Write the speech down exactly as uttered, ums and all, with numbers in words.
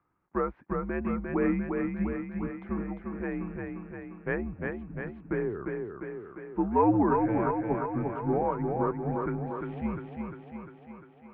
in many ways, eternal pain, and despair. The lower half of the drawing represents